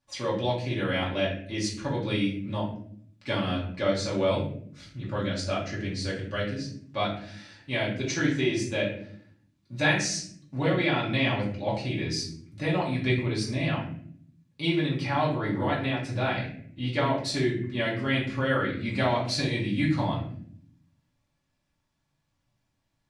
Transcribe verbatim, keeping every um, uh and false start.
through a block heater outlet is probably not going to go so well. You're probably going to start tripping circuit breakers. But, you know, the truth is that that's where we are now with block heaters. They're not ubiquitous now. Even in Calgary right now today, you go up to, you know, Grand Prairie, you go up to the Yukon.